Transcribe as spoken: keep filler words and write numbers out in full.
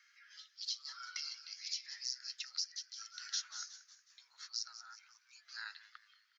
ikinyamitende ikinyabiziga cyose kigendeshwa n'ingufu z'abantu nk'igare